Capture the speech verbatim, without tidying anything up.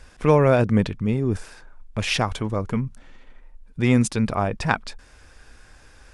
Flora admitted me with a shout of welcome the instant I tapped.